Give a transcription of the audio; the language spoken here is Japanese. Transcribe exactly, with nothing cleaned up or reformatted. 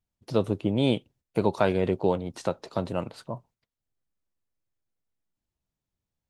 ってた時に、結構海外旅行に行ってたって感じなんですか？